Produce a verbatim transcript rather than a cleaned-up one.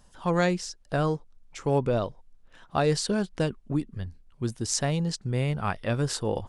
Horace L. Traubel. I assert that Whitman was the sanest man I ever saw.